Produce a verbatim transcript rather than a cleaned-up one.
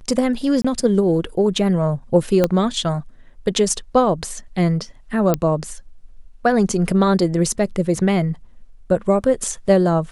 To them he was not a lord or general or field marshal, but just Bobs and our Bobs. Wellington commanded the respect of his men, but Roberts their love.